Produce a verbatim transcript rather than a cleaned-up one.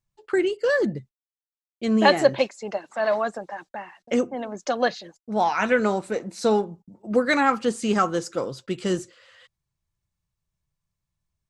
pretty good in the That's end. That's the pixie dust, and it wasn't that bad. It, and it was delicious. Well, I don't know if it, so we're going to have to see how this goes, because